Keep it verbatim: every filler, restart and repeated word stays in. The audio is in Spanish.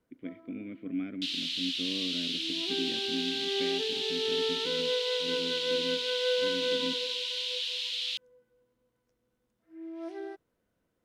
Y pues cómo me formaron, mi formación y todo, la verdad es que sería como muy fea, pero contar y conseguir algo, algo, algo bonito.